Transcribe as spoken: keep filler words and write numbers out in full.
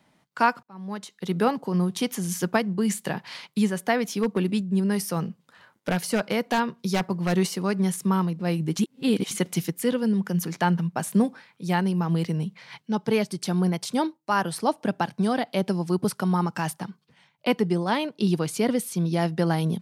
Как помочь ребенку научиться засыпать быстро и заставить его полюбить дневной сон? Про все это я поговорю сегодня с мамой двоих дочерей и сертифицированным консультантом по сну Яной Мамыриной. Но прежде чем мы начнем, пару слов про партнера этого выпуска Мамакаста. Это Билайн и его сервис «Семья в Билайне».